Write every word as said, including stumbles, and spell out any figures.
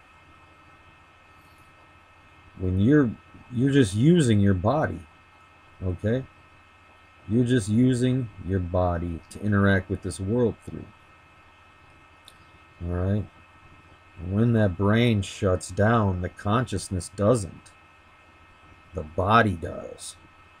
when you're you're just using your body, okay? You're just using your body to interact with this world through. All right? When that brain shuts down, the consciousness doesn't. The body does.